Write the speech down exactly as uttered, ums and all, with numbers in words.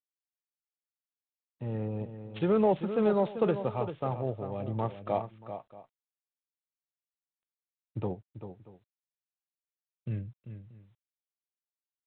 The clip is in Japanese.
えー、自分のおすすめのストレス発散方法はありますか？どうどううん。